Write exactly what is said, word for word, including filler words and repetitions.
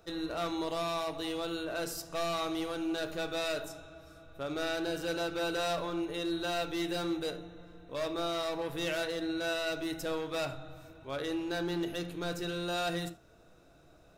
الأمراض والأسقام والنكبات، فما نزل بلاء إلا بذنب وما رفع إلا بتوبة. وإن من حكمة الله